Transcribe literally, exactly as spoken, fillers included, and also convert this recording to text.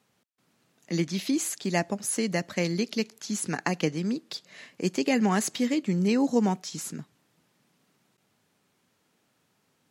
L'édifice, qu'il a pensé d'après l'éclectisme académique, est également inspiré du néo-romantisme.